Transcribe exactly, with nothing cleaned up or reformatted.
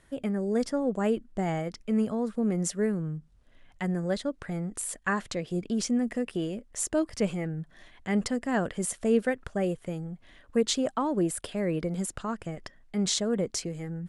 in a little white bed in the old woman's room. And the little prince, after he had eaten the cookie, spoke to him, and took out his favorite plaything, which he always carried in his pocket, and showed it to him.